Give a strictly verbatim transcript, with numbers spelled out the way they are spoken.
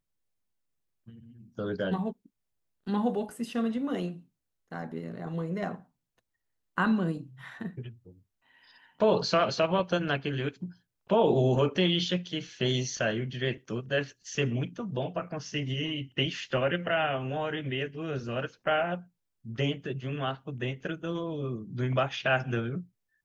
Hum, Tô Uma, ligado. ro- uma robô que se chama de mãe, sabe? Ela é a mãe dela. A mãe. Pô, só, só voltando naquele último. Pô, o roteirista que fez sair o diretor deve ser muito bom para conseguir ter história para uma hora e meia, duas horas para dentro de um arco dentro do, do Embaixada, viu?